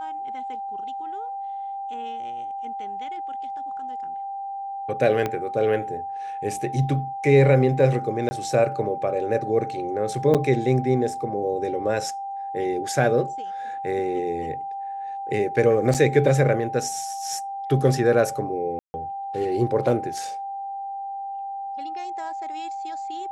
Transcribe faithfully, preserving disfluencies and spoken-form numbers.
desde el currículum eh, entender el por qué estás buscando el cambio. Totalmente, totalmente. Este, ¿y tú qué herramientas recomiendas usar como para el networking, ¿no? Supongo que LinkedIn es como de lo más eh, usado, Sí. eh, eh, pero no sé, ¿qué otras herramientas tú consideras como eh, importantes? Que LinkedIn te va a servir sí o sí